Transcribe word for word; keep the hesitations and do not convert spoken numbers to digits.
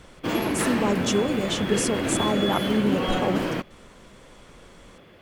I can't see why Julia should be so excited about meeting a poet.